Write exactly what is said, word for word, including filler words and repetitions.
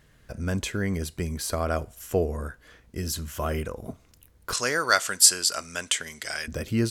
that mentoring is being sought out for is vital. Claire references a mentoring guide that he has